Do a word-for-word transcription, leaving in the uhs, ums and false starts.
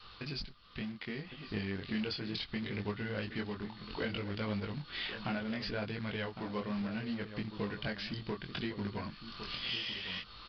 just pink Windows just pink னு போட்டு I P போட்டு enter கொடுத்தா வந்துரும். ஆனா Linux ல அதே மாதிரி அவுட்புட் வரணும்னா நீங்க pink போட்டு tag C போட்டு three கொடுக்கணும்.